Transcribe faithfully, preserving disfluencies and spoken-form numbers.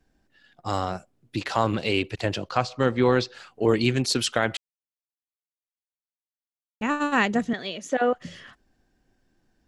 uh, become a potential customer of yours or even subscribe to? Yeah, definitely. So